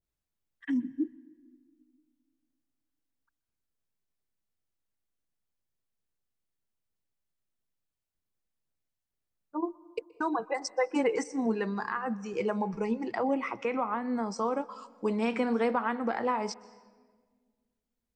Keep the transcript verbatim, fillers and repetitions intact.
هو هو ما كانش فاكر اسمه لما قعد ي- لما ابراهيم الاول حكى له عن ساره، وان هي كانت غايبه عنه بقالها عشرين.